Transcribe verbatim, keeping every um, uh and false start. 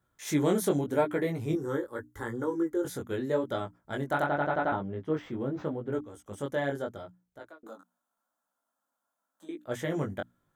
शिवनसमुद्राकडेन ही न्हंय अठ्ठ्याण्णव मीटर सकयल देंवता आनी ताका नामनेचो शिवनसमुद्र घसघसो तयार जाता, ताका गंगा की अशेंय म्हण्टात.